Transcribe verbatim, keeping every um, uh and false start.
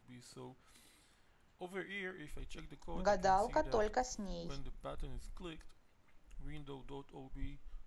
be. So over here, if I check the code, гадалка только с ней. When the pattern is clicked, window.ob